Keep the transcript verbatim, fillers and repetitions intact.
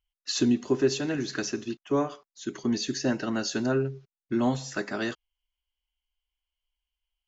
Semi-professionnel jusqu'à cette victoire, ce premier succès international lance sa carrière.